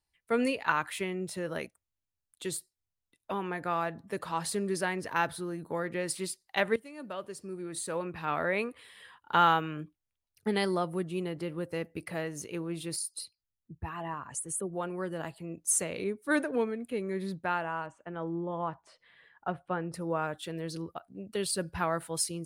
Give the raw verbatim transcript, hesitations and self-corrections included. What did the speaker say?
From the action to, like, just oh my god, the costume design is absolutely gorgeous, just everything about this movie was so empowering, um, and I love what Gina did with it because it was just badass. That's the one word that I can say for The Woman King, it was just badass and a lot of fun to watch, and there's a lo there's some powerful scenes